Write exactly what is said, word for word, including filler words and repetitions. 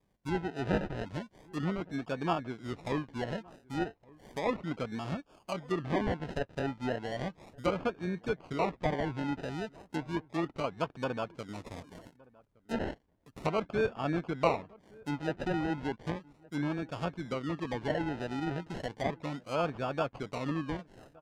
ये जो ओवर साहब है उन्होंने एक मुकदमा जो ये फाइल किया है ये फॉल्स मुकदमा है और दुर्भावना के साथ फाइल किया गया है। दरअसल इनके खिलाफ कार्रवाई होनी चाहिए क्योंकि ये कोर्ट का वक्त बर्बाद करना चाहते हैं। खबर के आने के बाद इंटेलेक्चुअल लोग जो थे उन्होंने कहा कि डरने के बजाय ये जरूरी है कि सरकार को हम और ज्यादा चेतावनी दें